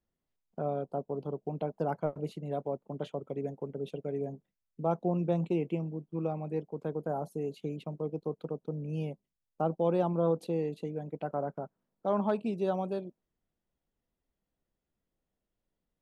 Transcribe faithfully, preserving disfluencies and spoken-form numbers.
আহ, তারপরে ধরো কোনটাতে রাখা বেশি নিরাপদ, কোনটা সরকারি ব্যাংক কোনটা বেসরকারি ব্যাংক, বা কোন ব্যাংকের এটিএম বুথ গুলো আমাদের কোথায় কোথায় আছে সেই সম্পর্কে তথ্য তথ্য নিয়ে তারপরে আমরা হচ্ছে সেই ব্যাংকে টাকা রাখা। কারণ হয় কি যে আমাদের